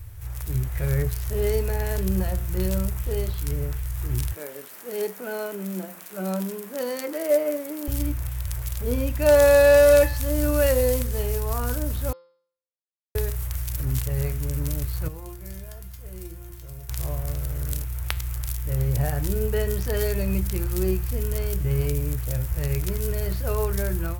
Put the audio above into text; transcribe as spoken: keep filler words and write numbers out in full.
We curse the man that built the ship, we curse the plum that plundered the day. We curse the waves they water shoulder, and taking the soldier had sailed so far. They hadn't been sailing two weeks in a day, till pegging the soldier no